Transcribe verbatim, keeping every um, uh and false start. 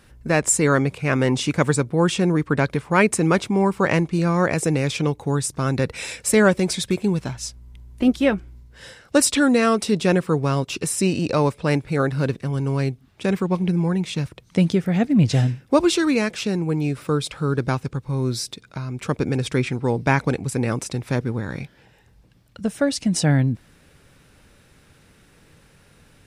That's Sarah McCammon. She covers abortion, reproductive rights, and much more for N P R as a national correspondent. Sarah, thanks for speaking with us. Thank you. Let's turn now to Jennifer Welch, C E O of Planned Parenthood of Illinois. Jennifer, welcome to the Morning Shift. Thank you for having me, Jen. What was your reaction when you first heard about the proposed um, Trump administration rule back when it was announced in February? The first concern